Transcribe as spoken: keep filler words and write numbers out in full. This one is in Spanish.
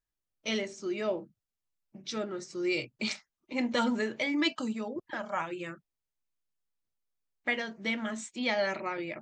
Él estudió, yo no estudié. Entonces, él me cogió una rabia, pero demasiada rabia.